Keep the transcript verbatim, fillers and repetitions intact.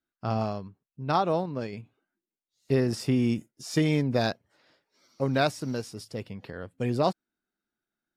Um, not only is he seeing that Onesimus is taken care of, but he's also